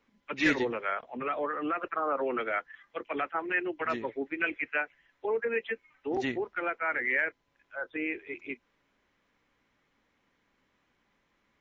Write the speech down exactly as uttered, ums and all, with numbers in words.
ਵਧੀਆ ਰੋਲ ਹੈਗਾ ਉਹਨਾਂ ਦਾ, ਔਰ ਅਲੱਗ ਤਰ੍ਹਾਂ ਦਾ ਰੋਲ ਹੈਗਾ। ਔਰ ਭੱਲਾ ਸਾਹਿਬ ਨੇ ਇਹਨੂੰ ਬੜਾ ਬਖੂਬੀ ਨਾਲ ਕੀਤਾ। ਔਰ ਉਹਦੇ ਵਿੱਚ ਦੋ ਹੋਰ ਕਲਾਕਾਰ ਹੈਗੇ ਆ, ਅਸੀਂ